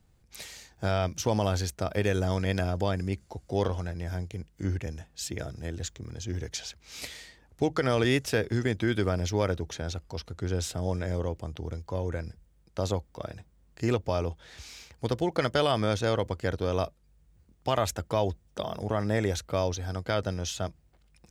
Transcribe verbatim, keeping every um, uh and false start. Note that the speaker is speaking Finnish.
Ää, suomalaisista edellä on enää vain Mikko Korhonen ja hänkin yhden sijaan neljäskymmenesyhdeksäs. Pulkkanen oli itse hyvin tyytyväinen suoritukseensa, koska kyseessä on Euroopan Tourin kauden tasokkain kilpailu. Mutta Pulkkanen pelaa myös Euroopan kiertueella parasta kauttaan, uran neljäs kausi. Hän on käytännössä